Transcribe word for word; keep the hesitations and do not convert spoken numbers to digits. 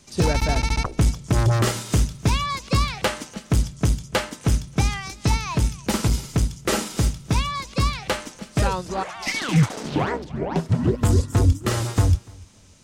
two F M. Sounds like